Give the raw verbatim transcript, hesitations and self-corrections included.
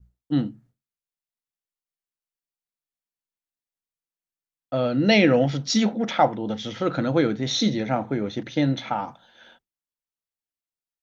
嗯，呃，内容是几乎差不多的，只是可能会有一些细节上会有一些偏差。